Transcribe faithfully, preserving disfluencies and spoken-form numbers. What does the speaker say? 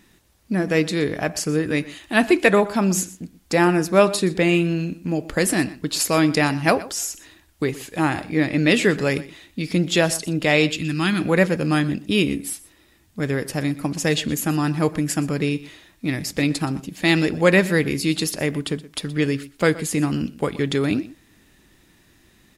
No, they do, absolutely. And I think that all comes down as well to being more present, which slowing down helps with, uh, you know, immeasurably. You can just engage in the moment, whatever the moment is, whether it's having a conversation with someone, helping somebody, you know, spending time with your family, whatever it is, you're just able to, to really focus in on what you're doing.